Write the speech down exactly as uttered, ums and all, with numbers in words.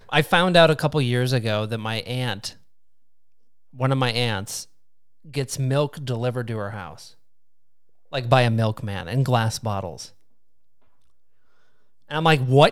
I found out a couple years ago that my aunt, one of my aunts, gets milk delivered to her house, like by a milkman in glass bottles. And I'm like, what